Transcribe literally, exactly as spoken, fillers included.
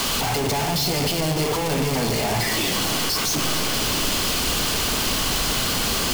eta Asia ekialdeko herrialdeak.